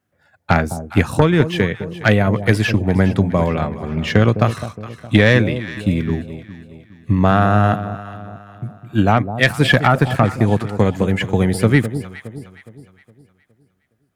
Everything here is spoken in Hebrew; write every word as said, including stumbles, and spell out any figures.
אז יכול להיות שהיה איזשהו מומנטום בעולם, אבל אני שואל אותך, יעלי, כאילו, מה, איך זה שאת התחלת לראות את כל הדברים שקורים מסביב?